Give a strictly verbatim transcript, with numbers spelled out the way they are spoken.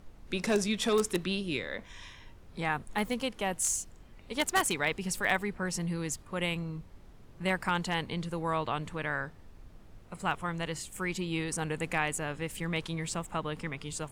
because you chose to be here. Yeah, I think it gets it gets messy, right? Because for every person who is putting their content into the world on Twitter, a platform that is free to use under the guise of if you're making yourself public, you're making yourself